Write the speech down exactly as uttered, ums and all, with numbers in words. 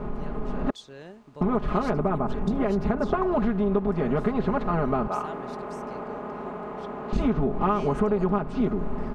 没有长远的办法，你眼前的当务之急你都不解决，给你什么长远办法？记住啊，我说这句话，记住。